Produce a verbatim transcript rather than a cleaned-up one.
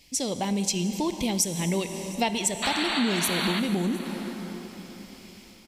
giờ ba mươi chín phút theo giờ Hà Nội và bị dập tắt lúc mười giờ bốn mươi bốn.